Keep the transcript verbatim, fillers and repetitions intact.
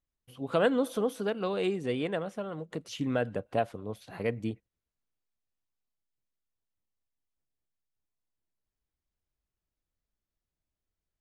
وكمان نص نص ده اللي هو ايه، زينا مثلا ممكن تشيل مادة بتاع في النص الحاجات دي.